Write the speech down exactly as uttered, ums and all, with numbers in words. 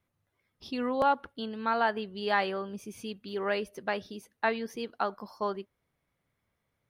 He grew up in Maladeville, Mississippi, raised by his abusive alcoholic father.